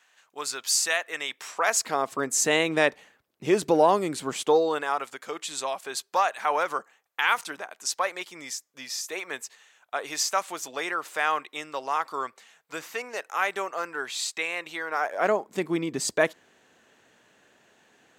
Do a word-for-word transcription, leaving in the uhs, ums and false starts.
was upset in a press conference saying that his belongings were stolen out of the coach's office. But, however, after that, despite making these, these statements, uh, his stuff was later found in the locker room. The thing that I don't understand here, and I, I don't think we need to speculate,